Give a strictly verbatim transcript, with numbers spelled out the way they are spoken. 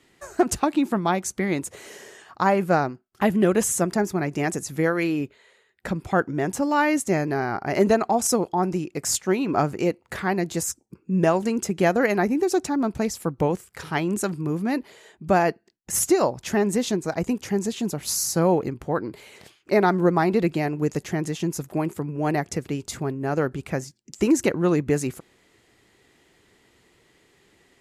I'm talking from my experience. I've um, I've noticed sometimes when I dance, it's very compartmentalized, and uh, and then also on the extreme of it kind of just melding together. And I think there's a time and place for both kinds of movement, but still transitions. I think transitions are so important. And I'm reminded again with the transitions of going from one activity to another, because things get really busy for